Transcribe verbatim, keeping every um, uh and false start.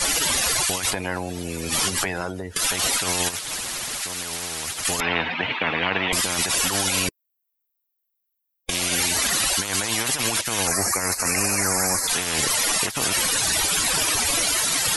Puedes tener un, un pedal de efectos donde vos podés descargar directamente plugins. Y me, me divierte mucho buscar sonidos. Eh, eso es.